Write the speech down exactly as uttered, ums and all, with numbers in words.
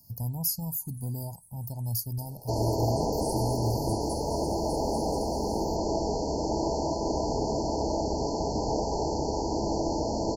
est un ancien footballeur international